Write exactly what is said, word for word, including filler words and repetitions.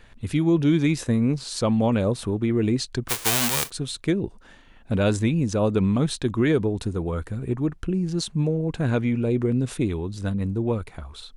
If you will do these things, someone else will be released to perform works of skill. And as these are the most agreeable to the worker, it would please us more to have you labour in the fields than in the workhouse.